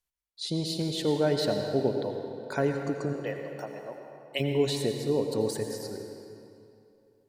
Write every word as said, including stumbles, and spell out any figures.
心身障害者の保護と回復訓練のための援護施設を増設する。